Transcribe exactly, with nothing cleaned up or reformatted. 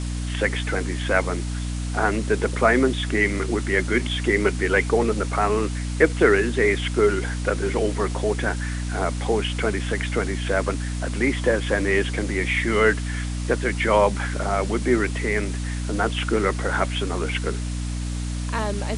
six twenty-seven. And the deployment scheme would be a good scheme. It'd be like going on the panel. If there is a school that is over quota uh, post twenty-six twenty-seven, at least S N As can be assured that their job uh, would be retained in that school or perhaps another school. Um, I